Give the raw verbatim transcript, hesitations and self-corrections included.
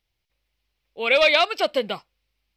俺はヤムチャってんだ。